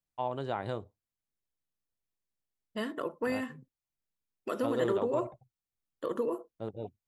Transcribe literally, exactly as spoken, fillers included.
O nó dài hơn. Hả? Đậu Đấy. que. Bọn tôi Ừ, gọi là ừ, đậu đậu que. đũa. Đậu đũa. Ừ, ừ.